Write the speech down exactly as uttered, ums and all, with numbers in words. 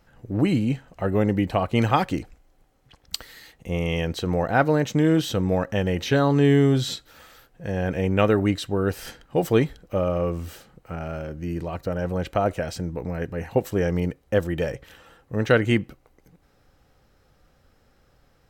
we are going to be talking hockey. And some more Avalanche news, some more N H L news, and another week's worth, hopefully, of uh, the Locked On Avalanche podcast. And by, by hopefully, I mean every day. We're going to try to keep